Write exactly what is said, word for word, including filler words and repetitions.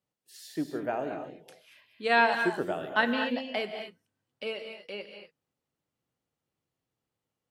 super valuable. Yeah, super valuable. I mean, it, it, it,